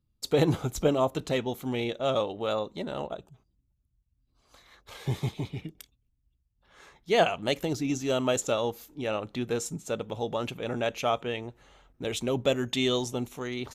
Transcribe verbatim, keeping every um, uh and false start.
It's been it's been off the table for me. Oh well, you know. I... yeah, make things easy on myself. You know, do this instead of a whole bunch of internet shopping. There's no better deals than free.